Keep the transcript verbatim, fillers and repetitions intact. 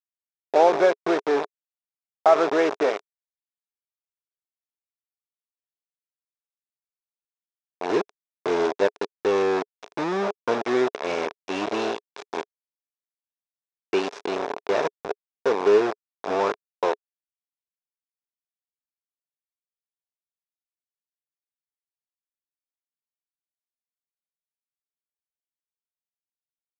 All best wishes. Have a great day. This is episode two hundred eighty, Facing Death to Live More Fully.